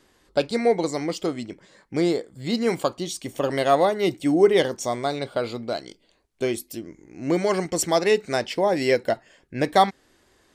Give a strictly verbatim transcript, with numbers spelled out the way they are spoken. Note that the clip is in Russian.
Таким образом, мы что видим? Мы видим фактически формирование теории рациональных ожиданий. То есть мы можем посмотреть на человека, на компанию,